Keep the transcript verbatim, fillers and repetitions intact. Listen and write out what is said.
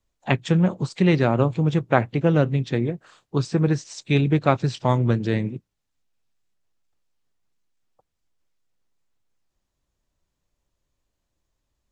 Actual में उसके लिए जा रहा हूँ कि मुझे प्रैक्टिकल लर्निंग चाहिए, उससे मेरी स्किल भी काफी स्ट्रांग बन जाएंगी।